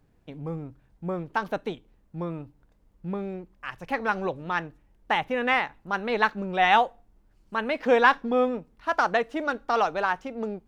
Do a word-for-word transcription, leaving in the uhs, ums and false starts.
มึงมึงตั้งสติมึงมึงอาจจะแค่กำลังหลงมันแต่ที่แน่ๆมันไม่รักมึงแล้วมันไม่เคยรักมึงถ้าตราบใดที่มันตลอดเวลาที่มึง